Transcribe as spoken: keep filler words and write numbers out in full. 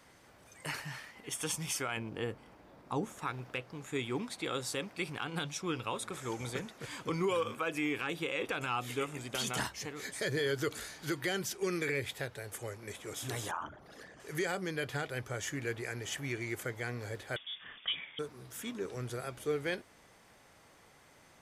Ist das nicht so ein äh, Auffangbecken für Jungs, die aus sämtlichen anderen Schulen rausgeflogen sind? Und nur weil sie reiche Eltern haben, dürfen sie dann nach Shadows... so, so ganz Unrecht hat dein Freund nicht, Justus. Na ja. Wir haben in der Tat ein paar Schüler, die eine schwierige Vergangenheit hatten. Viele unserer Absolventen